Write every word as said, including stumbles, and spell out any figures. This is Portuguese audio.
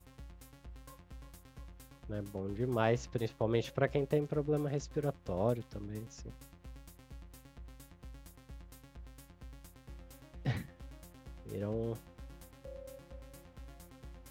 É bom demais, principalmente para quem tem problema respiratório também, sim. Vira um,